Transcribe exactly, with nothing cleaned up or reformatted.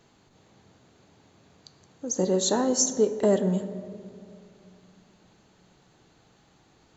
заряжаюсь ли эрми